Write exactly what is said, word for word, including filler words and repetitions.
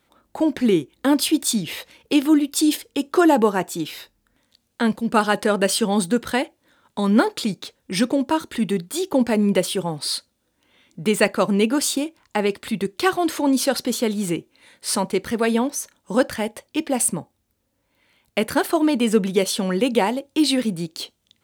complet, intuitif, évolutif et collaboratif. Un comparateur d'assurance de prêt? En un clic, je compare plus de dix compagnies d'assurance. Des accords négociés avec plus de quarante fournisseurs spécialisés, santé-prévoyance, retraite et placement. Être informé des obligations légales et juridiques.